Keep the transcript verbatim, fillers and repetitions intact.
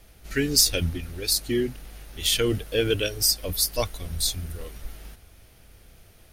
Prince had been rescued, he showed evidence of Stockholm Syndrome.